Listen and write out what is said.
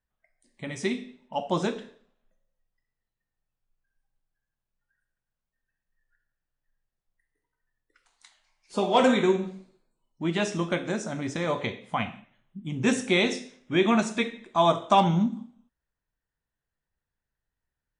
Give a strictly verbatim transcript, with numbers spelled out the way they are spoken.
Can you see? Opposite. So what do we do? We just look at this and we say, okay, fine. In this case, we're going to stick our thumb